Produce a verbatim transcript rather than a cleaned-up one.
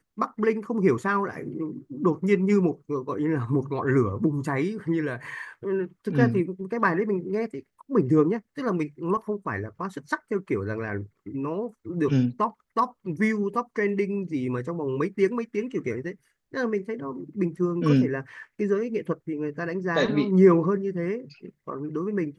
Bắc Bling không hiểu sao lại đột nhiên như một gọi như là một ngọn lửa bùng cháy như là ừ, thực ra Ừ. thì cái bài đấy mình nghe thì cũng bình thường nhé, tức là mình nó không phải là quá xuất sắc theo kiểu rằng là nó được Ừ. top top view top trending gì mà trong vòng mấy tiếng mấy tiếng kiểu kiểu như thế. Tức là mình thấy nó bình thường, có thể Ừ. là cái giới nghệ thuật thì người ta đánh Tại giá nó vì nhiều hơn như thế, còn đối với mình